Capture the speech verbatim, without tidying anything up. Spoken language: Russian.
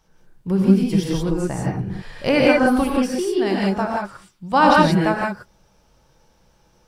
Вы видите, что вы ценны. Это настолько сильно, это так важно, это так